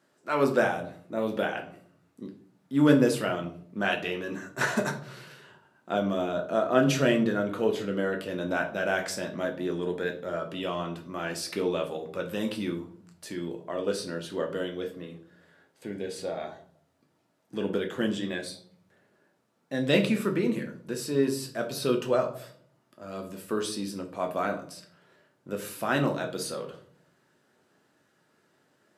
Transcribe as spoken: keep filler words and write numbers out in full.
That was bad. That was bad. You win this round, Matt Damon. I'm uh, uh, untrained and uncultured American, and that, that accent might be a little bit uh, beyond my skill level. But thank you to our listeners who are bearing with me through this uh, little bit of cringiness. And thank you for being here. This is episode twelve of the first season of Pop Violence, the final episode.